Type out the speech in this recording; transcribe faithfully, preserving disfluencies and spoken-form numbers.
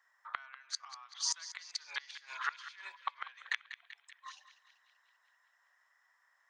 parents are second generation Russian American.